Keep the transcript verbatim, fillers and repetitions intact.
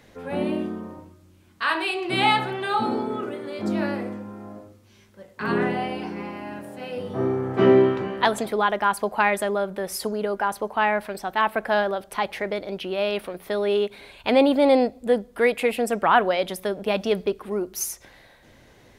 Pray, I may never know religion, but I have faith. I listen to a lot of gospel choirs. I love the Soweto Gospel Choir from South Africa. I love Ty Tribbett and G A from Philly. And then even in the great traditions of Broadway, just the, the idea of big groups.